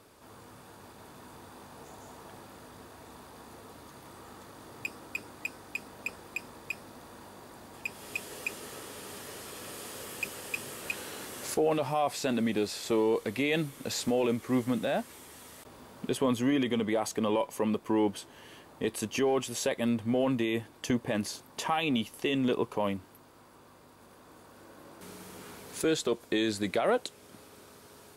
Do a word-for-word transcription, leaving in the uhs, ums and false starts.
Four and a half centimeters, so again a small improvement there. This one's really going to be asking a lot from the probes. It's a George the Second Maundy two pence, tiny thin little coin. First up is the Garrett.